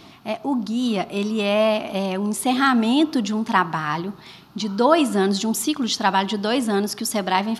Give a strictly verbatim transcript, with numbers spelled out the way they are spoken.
É, o guia, ele é, é um encerramento de um trabalho de dois anos, de um ciclo de trabalho de dois anos que o Sebrae vem